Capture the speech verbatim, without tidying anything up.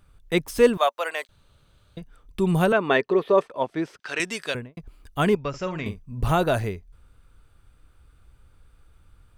Excel वापरण्याचे तुम्हाला Microsoft office खरेदी करणे आणि बसवणे भाग आहे.